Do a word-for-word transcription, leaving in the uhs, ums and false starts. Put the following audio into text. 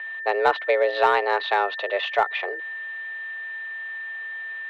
Then must we resign ourselves to destruction?